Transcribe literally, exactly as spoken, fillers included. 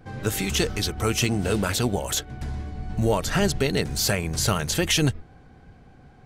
The future is approaching no matter what. What has been insane science fiction